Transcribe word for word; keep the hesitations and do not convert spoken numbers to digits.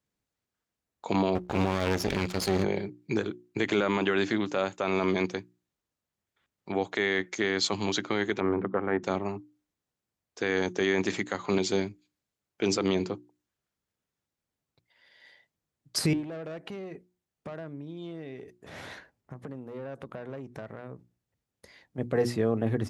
¿Cómo, cómo dar ese énfasis de, del- de que la mayor dificultad está en la mente? Vos que, que sos músico y que también tocas la guitarra, ¿te, te identificas con ese pensamiento? Sí, la verdad que para mí eh, aprender a tocar la guitarra me pareció un ejercicio